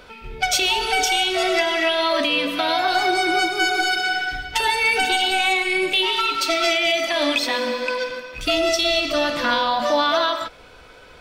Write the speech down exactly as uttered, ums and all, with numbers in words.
轻轻柔柔的风，春天的枝头上，天几朵桃花。